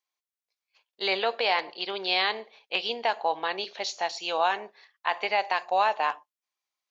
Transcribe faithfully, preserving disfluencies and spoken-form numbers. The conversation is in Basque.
Lelopean Iruñean egindako manifestazioan ateratakoa da.